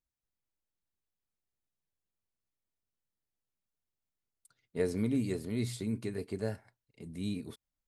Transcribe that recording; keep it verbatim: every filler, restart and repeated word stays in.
يا زميلي يا زميلي شيرين كده كده دي